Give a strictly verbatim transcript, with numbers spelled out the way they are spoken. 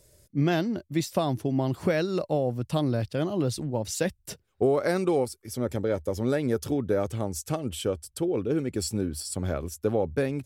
Men visst fan får man skäll av tandläkaren alldeles oavsett. Och ändå, som jag kan berätta, som länge trodde att hans tandkött tålde hur mycket snus som helst. Det var Bengt